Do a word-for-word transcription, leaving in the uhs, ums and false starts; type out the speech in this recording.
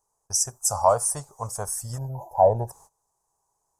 Besitzer häufig und verfielen Teile